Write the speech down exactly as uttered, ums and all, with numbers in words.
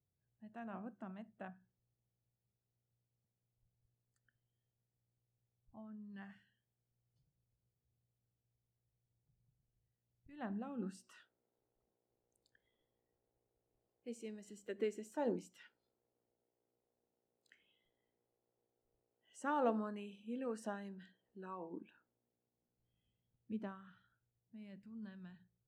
me täna võtame ette, on Ülemlaulust, esimesest ja teisest salmist. Saalomoni ilusaim laul, mida meie tunneme